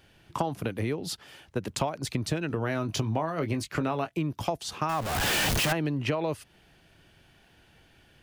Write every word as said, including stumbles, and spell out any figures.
Confident Heels that the Titans can turn it around tomorrow against Cronulla in Coffs Harbour. Jamin Jolliffe